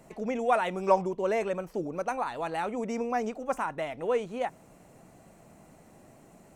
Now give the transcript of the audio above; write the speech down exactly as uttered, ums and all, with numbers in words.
กูไม่รู้อะไรมึงลองดูตัวเลขเลยมันศูนย์มาตั้งหลายวันแล้วอยู่ดีมึงมาอย่างงี้กูประสาทแดกนะเว้ยเฮีย